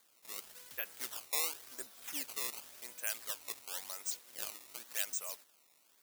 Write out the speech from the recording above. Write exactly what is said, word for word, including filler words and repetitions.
that give all the people in terms of performance, in terms of